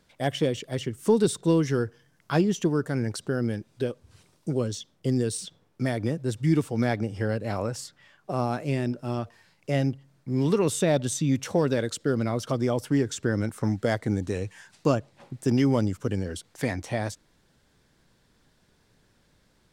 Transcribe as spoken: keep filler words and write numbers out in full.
Actually, I, sh I should, full disclosure, I used to work on an experiment that was in this magnet, this beautiful magnet here at Alice. Uh, and, uh, and I'm a little sad to see you tore that experiment out. It's called the L three experiment from back in the day. But the new one you've put in there is fantastic.